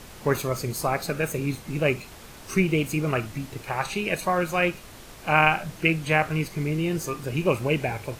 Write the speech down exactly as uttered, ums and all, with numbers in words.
Horse Wrestling Slack said this, that he's, he, like, predates even, like, Beat Takashi as far as, like, uh, big Japanese comedians. So, so he goes way back. Like,